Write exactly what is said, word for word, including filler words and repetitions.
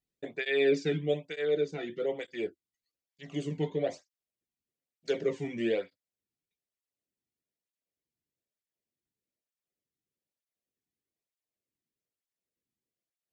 Es el Monte Everest ahí, pero metido. Incluso un poco más de profundidad.